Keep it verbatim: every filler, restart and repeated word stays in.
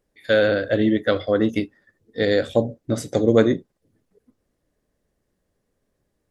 آه، قريبك او حواليك آه، خد نفس التجربه دي؟